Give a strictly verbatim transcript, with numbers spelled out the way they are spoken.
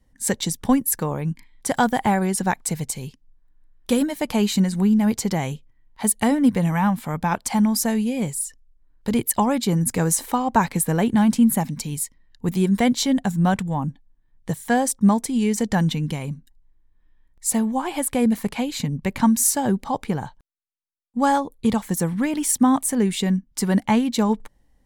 such as point scoring, to other areas of activity. Gamification as we know it today has only been around for about ten or so years, but its origins go as far back as the late nineteen seventies with the invention of Mud one, the first multi-user dungeon game. So why has gamification become so popular? Well, it offers a really smart solution to an age-old